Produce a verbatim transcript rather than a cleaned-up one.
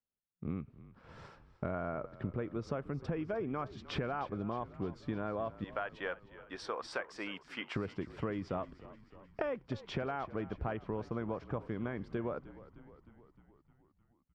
Mm. Uh, complete with sofa and T V. Nice to chill out with them afterwards, you know, after you've had your, your sort of sexy, futuristic threes up. Eh, just chill out, read the paper or something, watch Coffee and Memes, do what...